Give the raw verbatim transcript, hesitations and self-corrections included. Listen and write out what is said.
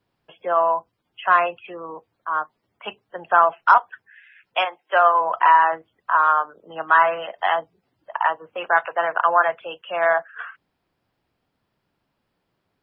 still trying to uh, pick themselves up. And so as, um, you know, my, as, as a state representative, I want to take care